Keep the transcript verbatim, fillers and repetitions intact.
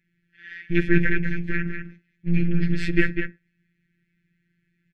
Не нужно себе.